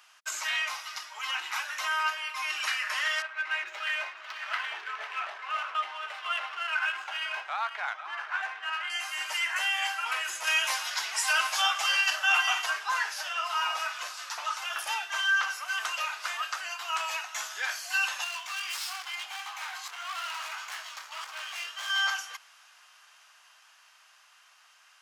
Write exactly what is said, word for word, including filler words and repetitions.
كان